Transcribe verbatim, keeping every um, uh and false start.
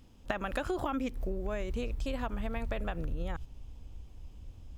แต่มันก็คือความผิดกูเว้ยที่ที่ทำให้แม่งเป็นแบบนี้อ่ะ